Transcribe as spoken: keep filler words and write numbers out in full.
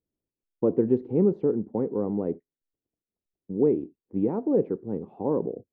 But there just came a certain point where I'm like, wait, the Avalanche are playing horrible.